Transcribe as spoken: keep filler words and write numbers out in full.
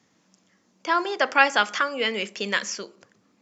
tell me the price of Tang Yuen with Peanut Soup